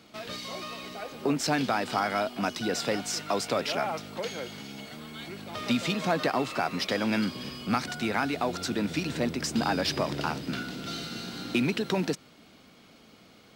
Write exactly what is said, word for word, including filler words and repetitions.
Und sein Beifahrer Matthias Fels aus Deutschland. Die Vielfalt der Aufgabenstellungen macht die Rallye auch zu den vielfältigsten aller Sportarten. Im Mittelpunkt des